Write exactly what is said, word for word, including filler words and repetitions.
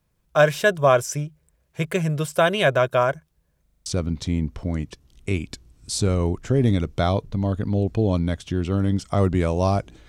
अरशद वारसी हिकु हिंदुस्तानी अदाकारु seventeen point eight. So trading at about the market multiple on next year's earnings, I would be a lot